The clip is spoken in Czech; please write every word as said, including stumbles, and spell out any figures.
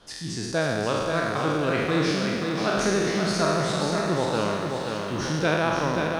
systém voleb, aby byl rychlejší, ale především snadno zkontrolovatelný. Tuším tehdy pro